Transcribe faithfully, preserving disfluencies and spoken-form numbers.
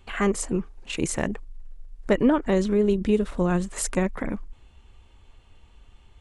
Handsome, she said, but not as really beautiful as the Scarecrow.